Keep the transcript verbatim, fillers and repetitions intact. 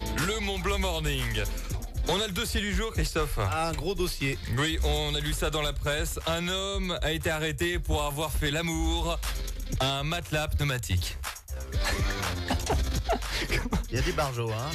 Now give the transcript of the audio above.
Le Mont-Blanc Morning. On a le dossier du jour, Christophe. Un gros dossier. Oui, on a lu ça dans la presse. Un homme a été arrêté pour avoir fait l'amour à un matelas pneumatique. Il y a des barjots, hein.